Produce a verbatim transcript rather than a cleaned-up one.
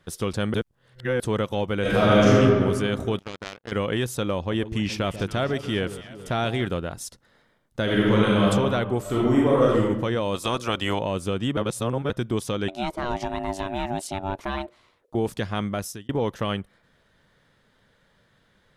استولتنبرگ به طور قابل توجهی موضع خود را در ارائه سلاح‌های پیشرفته‌تر به کیف تغییر داده است. دبیرکل ناتو در گفتگویی با رادیو اروپای آزاد رادیو آزادی و به سرنوشت دو سالگی تهاجم نظامی روسیه به اوکراین گفت که همبستگی با اوکراین